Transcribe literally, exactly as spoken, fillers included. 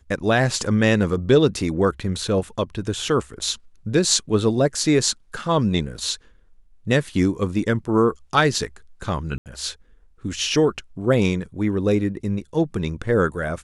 At last a man of ability worked himself up to the surface. This was Alexius Comnenus, nephew of the Emperor Isaac Comnenus, whose short reign we related in the opening paragraph